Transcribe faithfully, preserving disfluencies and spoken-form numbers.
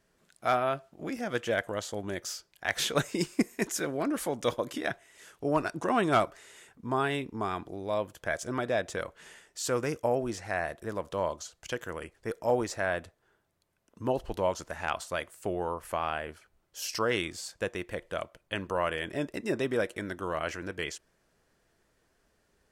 Uh, we have a Jack Russell mix, actually. It's a wonderful dog, yeah. Well, when growing up, my mom loved pets, and my dad too. So they always had, they love dogs particularly, they always had multiple dogs at the house, like four or five strays that they picked up and brought in. And, and you know, they'd be like in the garage or in the basement.